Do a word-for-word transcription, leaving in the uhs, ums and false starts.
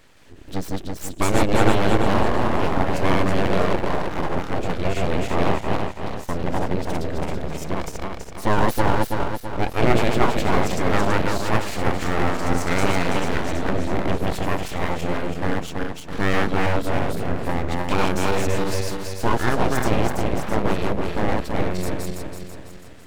just just spinning it around. So, so, so, the energy structures that are in the structure design infrastructure, programs, finances, so everything is the way we go to